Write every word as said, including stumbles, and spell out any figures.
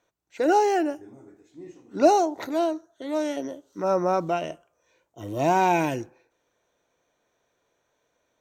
שלא ייהנה. לא, בכלל, שלא ייהנה. מה, מה הבעיה? אבל